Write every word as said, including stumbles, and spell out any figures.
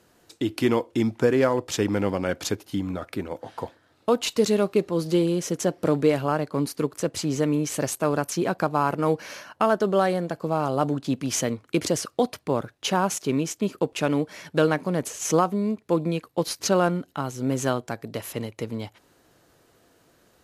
I kino Imperial, přejmenované předtím na Kino Oko. O čtyři roky později sice proběhla rekonstrukce přízemí s restaurací a kavárnou, ale to byla jen taková labutí píseň. I přes odpor části místních občanů byl nakonec slavný podnik odstřelen a zmizel tak definitivně.